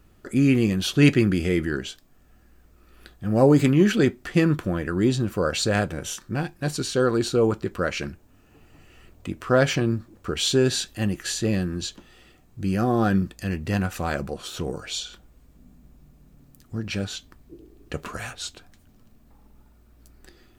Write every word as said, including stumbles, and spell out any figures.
eating and sleeping behaviors. And while we can usually pinpoint a reason for our sadness, not necessarily so with depression. Depression persists and extends beyond an identifiable source. We're just depressed.